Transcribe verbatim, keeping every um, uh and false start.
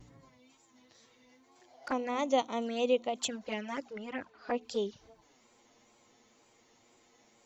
Канада, Америка, чемпионат мира, хоккей.